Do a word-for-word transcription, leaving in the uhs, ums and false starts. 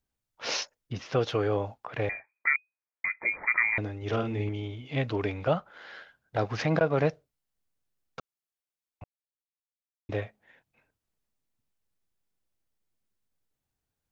있어줘요. 그래, 나는 이런 의미의 노래인가? 라고 생각을 했는데,